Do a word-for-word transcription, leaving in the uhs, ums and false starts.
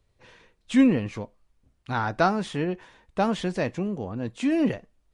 军人说啊，当时当时在中国呢，军人